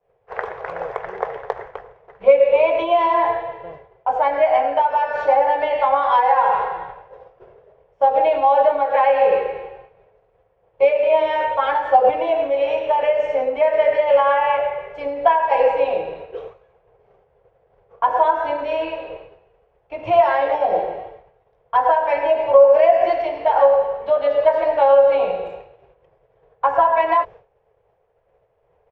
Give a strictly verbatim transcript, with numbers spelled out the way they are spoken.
हे टे ॾींहं असांजे अहमदाबाद शहर में तव्हां आया, सभिनी मौज मचाई। टे ॾींहं पाण सभिनी मिली करे सिंधियत जे लाइ चिंता कईसीं। असां सिंधी किथे आहियूं, असां पंहिंजे प्रोग्रेस जी चिंता जो डिस्कशन कयोसीं। असां पंहिंजा